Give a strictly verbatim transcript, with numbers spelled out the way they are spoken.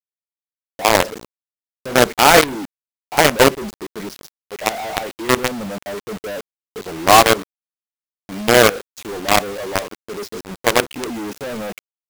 So like I, I am open to criticism. Like I, I hear them, and then I think that there's a lot of merit to a lot of a lot of criticism. So like what you were saying, like